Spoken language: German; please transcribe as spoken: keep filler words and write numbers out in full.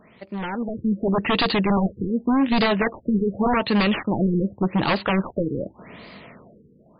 Mahnwaffen für getötete Demonstranten widersetzten sich hunderte Menschen an der nächtlichen Ausgangssperre.